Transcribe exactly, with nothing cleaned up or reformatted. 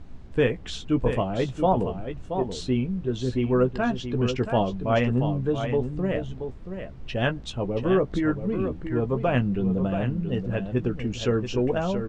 Fix, stupefied, Fix, followed. Stupefied, followed. It seemed as if he were attached to Mister Fogg by an invisible thread. Chance, however, Chance, appeared however, relieved to have abandoned the man it had hitherto served so well,